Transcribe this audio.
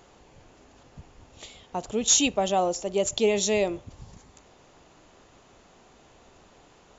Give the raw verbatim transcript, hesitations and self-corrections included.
отключи пожалуйста детский режим